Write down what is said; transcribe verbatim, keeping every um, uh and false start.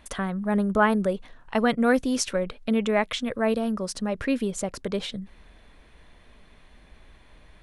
time, running blindly, I went northeastward, in a direction at right angles to my previous expedition.